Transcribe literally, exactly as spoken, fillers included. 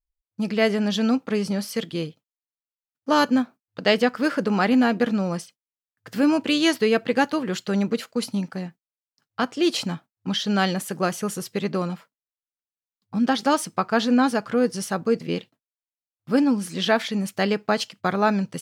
Не глядя на жену, произнес Сергей. «Ладно». Подойдя к выходу, Марина обернулась. «К твоему приезду я приготовлю что-нибудь вкусненькое». «Отлично», – машинально согласился Спиридонов. Он дождался, пока жена закроет за собой дверь. Вынул из лежавшей на столе пачки парламента